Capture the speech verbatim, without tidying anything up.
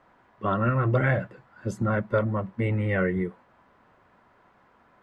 Banana bread! A sniper must be near you.